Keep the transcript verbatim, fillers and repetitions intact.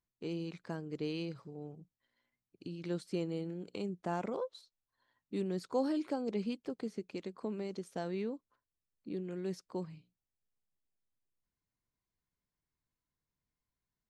el cangrejo, y los tienen en tarros, y uno escoge el cangrejito que se quiere comer, está vivo, y uno lo escoge.